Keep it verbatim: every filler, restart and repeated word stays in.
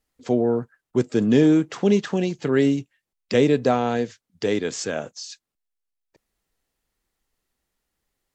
for with the new twenty twenty-three DataDive datasets.